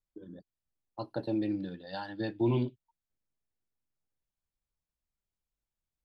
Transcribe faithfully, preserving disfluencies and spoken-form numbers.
Öyle. Hakikaten benim de öyle. Yani ve bunun